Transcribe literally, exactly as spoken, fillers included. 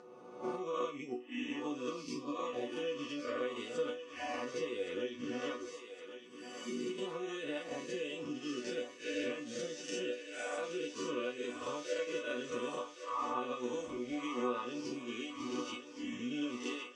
미국, 일본 등 중국과 공조를 빚은 나라에 대해서는 단체 여행을 금지하고 있습니다. 특히 항로에 대한 단체 여행 금지를 지난 이천십칠 년 사드 배치 논란에부터 시작됐다는 점에서 관광으로 고국이 운영하는 중국의 중국이 이 년째